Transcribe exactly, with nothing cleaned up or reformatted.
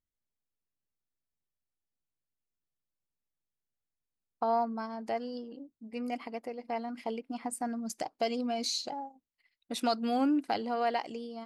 اه، ما ده ال... دي من الحاجات اللي فعلا خلتني حاسة ان مستقبلي مش مش مضمون، فاللي هو لا ليه